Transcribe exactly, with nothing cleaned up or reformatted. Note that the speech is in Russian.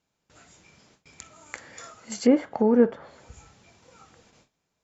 здесь курят